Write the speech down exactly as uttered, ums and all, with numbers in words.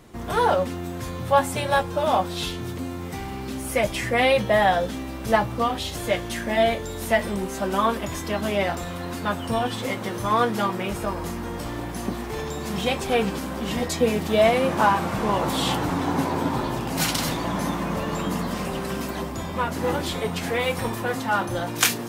Oh, voici la Porsche. C'est très belle. La Porsche, c'est très, c'est un salon extérieur. La Porsche est devant la maison. J'étais, j'étudiais à Porsche. Ma Porsche est très confortable.